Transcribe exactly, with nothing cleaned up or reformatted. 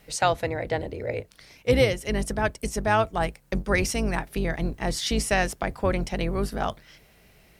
yourself and your identity, right? It is. And it's about, it's about like embracing that fear. And as she says, by quoting Teddy Roosevelt,